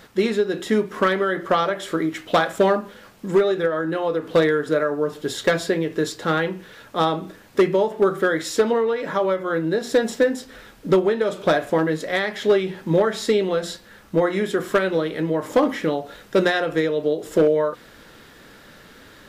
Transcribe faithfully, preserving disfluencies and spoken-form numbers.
These are the two primary products for each platform. Really, there are no other players that are worth discussing at this time. Um, they both work very similarly. However, in this instance, the Windows platform is actually more seamless, more user-friendly, and more functional than that available for